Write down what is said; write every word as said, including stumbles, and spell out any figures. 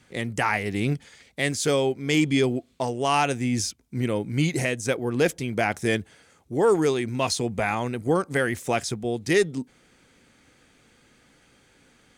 and dieting. And so maybe a, a lot of these, you know, meatheads that were lifting back then were really muscle bound, weren't very flexible, did